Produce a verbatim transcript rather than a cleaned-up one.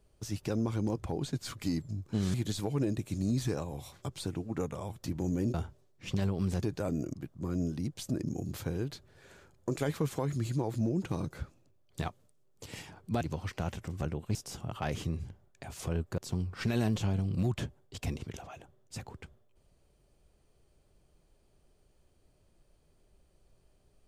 Was ich gern mache, mal Pause zu geben. Mhm. Ich das Wochenende genieße auch, absolut, oder auch die Momente. Ja, schnelle Umsätze. Dann mit meinen Liebsten im Umfeld. Und gleichwohl freue ich mich immer auf Montag. Ja, weil die Woche startet und weil du richtig zu erreichen, Erfolge, schnelle Entscheidungen, Mut. Ich kenne dich mittlerweile. Sehr gut.